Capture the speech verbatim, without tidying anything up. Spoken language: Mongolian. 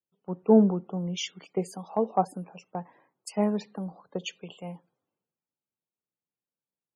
бүдүүн бүдүүн иш үлдээсэн хов хоосон талбай цайвартан угтаж билээ.